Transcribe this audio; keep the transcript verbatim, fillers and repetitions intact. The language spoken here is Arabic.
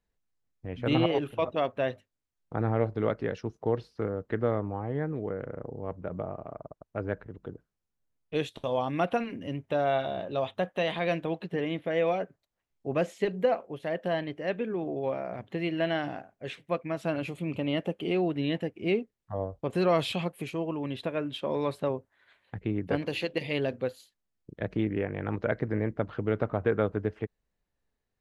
ماشي، انا دي هروح الفترة بتاعتها. انا هروح دلوقتي اشوف كورس آه، كده معين و... وابدا بقى اذاكر وكده. قشطة. وعامة انت لو احتجت اي حاجة انت ممكن تلاقيني في اي وقت، وبس ابدأ وساعتها نتقابل، وهبتدي اللي انا اشوفك مثلا، اشوف امكانياتك ايه ودنيتك ايه، اه وابتدي ارشحك في شغل ونشتغل ان شاء الله سوا. اكيد فانت اكيد. شد حيلك بس. اكيد يعني انا متاكد ان انت بخبرتك هتقدر تضيف لي